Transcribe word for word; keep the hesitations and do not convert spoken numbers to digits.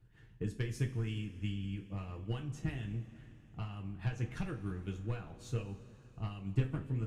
is basically the uh, one ten um, has a cutter groove as well. So um, different from the